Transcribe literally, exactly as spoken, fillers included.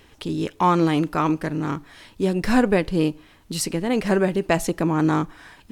कि ये ऑनलाइन काम करना या घर बैठे, जिसे कहते हैं ना घर बैठे पैसे कमाना,